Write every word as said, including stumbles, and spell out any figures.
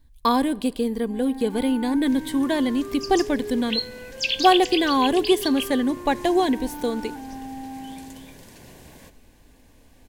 ఆరోగ్య కేంద్రంలో ఎవరైనా నన్ను చూడాలని తిప్పలు పడుతున్నాను. వాళ్ళకి నా ఆరోగ్య సమస్యలను పట్టవు అనిపిస్తోంది.